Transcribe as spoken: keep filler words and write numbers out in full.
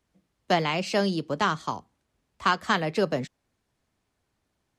本来生意不大好，他看了这本书